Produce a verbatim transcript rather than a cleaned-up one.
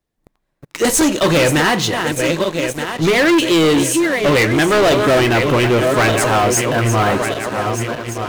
That's like, okay, imagine. Yeah, okay, like, okay, imagine. Mary is, okay, remember like growing up, going to a friend's house and like,